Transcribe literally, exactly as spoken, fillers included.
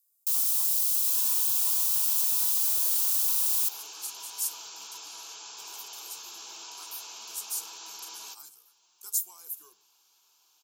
That's why if you're